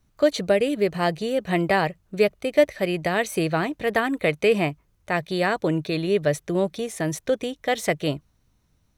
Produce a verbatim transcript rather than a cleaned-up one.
कुछ बड़े विभागीय भंडार व्यक्तिगत खरीदार सेवाएँ प्रदान करते हैं ताकि आप उनके लिए वस्तुओं की संस्तुति कर सकें।